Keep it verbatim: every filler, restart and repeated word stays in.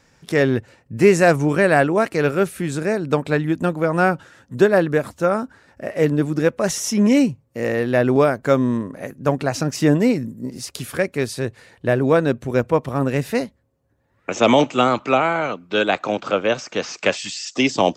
qu'elle désavouerait la loi, qu'elle refuserait. Donc, la lieutenant-gouverneure de l'Alberta, elle ne voudrait pas signer euh, la loi, comme donc la sanctionner, ce qui ferait que ce, la loi ne pourrait pas prendre effet. Ça montre l'ampleur de la controverse qu'a, qu'a suscité son